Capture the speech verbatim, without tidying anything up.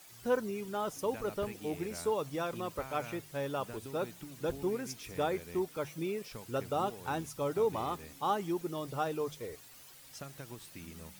Arthur નીવના સૌપ્રથમ ઓગણીસો અગિયારમાં પ્રકાશિત થયેલા પુસ્તક the tourist guide two Kashmir, Ladakh and સ્કર્ડોમાં આ યુગ નોંધાયેલો છે.